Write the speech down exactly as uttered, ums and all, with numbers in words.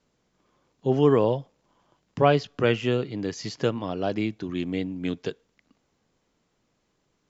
overall price pressure in the system are likely to remain muted